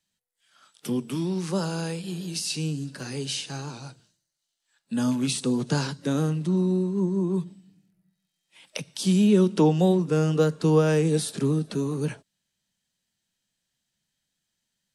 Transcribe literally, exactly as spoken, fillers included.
Tudo vai se encaixar. Não estou tardando. É que eu tô moldando a tua estrutura.